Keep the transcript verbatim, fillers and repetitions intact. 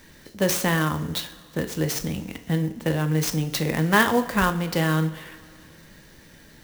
the sound that's listening and that I'm listening to, and that will calm me down